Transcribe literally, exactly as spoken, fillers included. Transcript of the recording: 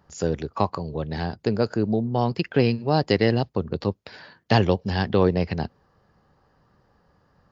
concern หรือข้อกังวลนะฮะซึ่งก็คือมุมมองที่เกรงว่าจะได้รับผลกระทบด้านลบนะฮะโดยในขณะ